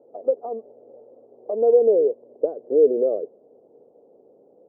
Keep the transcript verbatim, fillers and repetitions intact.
But I'm, I'm nowhere near you. That's really nice.